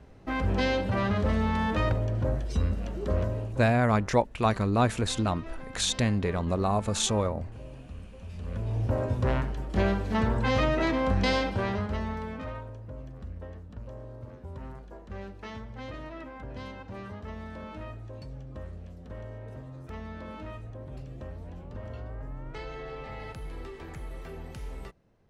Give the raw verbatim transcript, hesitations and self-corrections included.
There I dropped like a lifeless lump, extended on the lava soil.